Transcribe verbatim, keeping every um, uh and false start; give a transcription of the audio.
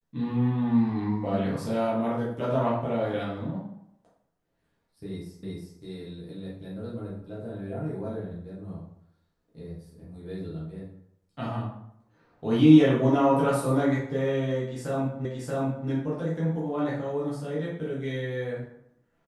Mm, vale, o sea, Mar del Plata más para verano, ¿no? Sí, es, es el, el esplendor de Mar del Plata en el verano, igual en el invierno es, es muy bello también. Ajá. Oye, ¿y alguna otra zona que esté, quizá, quizá, no importa que esté un poco más alejado de Buenos Aires, pero que